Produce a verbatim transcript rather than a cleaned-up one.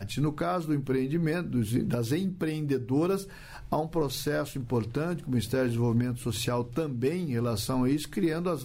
No caso do empreendimento, das empreendedoras, há um processo importante que o Ministério do Desenvolvimento Social também, em relação a isso, criando as